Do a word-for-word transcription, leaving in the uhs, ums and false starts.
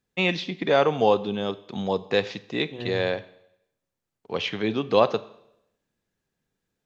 Tem eles que criaram o modo, né? O modo T F T, que é... Eu acho que veio do Dota.